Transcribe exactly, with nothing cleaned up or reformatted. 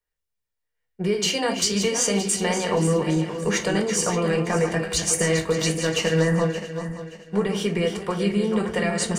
Většina třídy se nicméně omluví, už to není s omluvenkami tak přísné jako dřív za černého. Bude chybět podivín, do kterého jsme